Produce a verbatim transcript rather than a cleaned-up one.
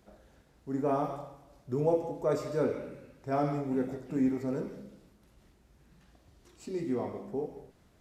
우리가 농업국가 시절 대한민국의 국토 일 호선은 신의기와 목포,